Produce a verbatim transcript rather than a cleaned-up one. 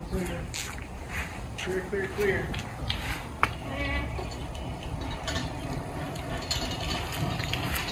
Clear. Clear, clear, clear.